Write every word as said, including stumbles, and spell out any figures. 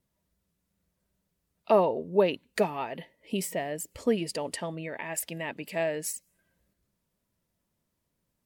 "Oh, wait, God," he says, "please don't tell me you're asking that because..."